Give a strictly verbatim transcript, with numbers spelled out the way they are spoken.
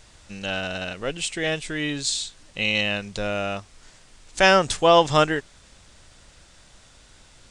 uh, registry entries and uh, found twelve hundred